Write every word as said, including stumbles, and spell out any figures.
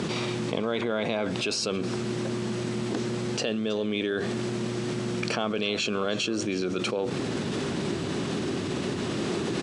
And right here I have just some ten millimeter combination wrenches. These are the twelve